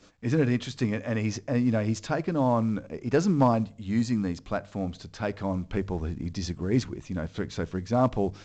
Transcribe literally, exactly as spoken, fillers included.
Isn't it interesting? And he's, and, you know, he's taken on. He doesn't mind using these platforms to take on people that he disagrees with. You know, for, so for example,